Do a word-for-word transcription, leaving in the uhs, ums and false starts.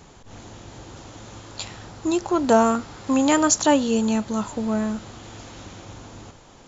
никуда у меня настроение плохое